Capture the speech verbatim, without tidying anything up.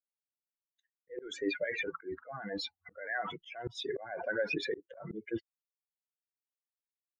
Eduseis vaikselt küll kahanes, aga reaalset šanssi vahe tagasi sõita Mikkelsen